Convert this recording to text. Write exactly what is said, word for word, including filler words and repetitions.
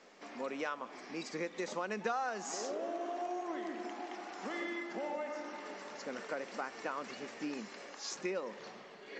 Moriyama needs to hit this one and does. Three points. It's gonna cut it back down to fifteen. Still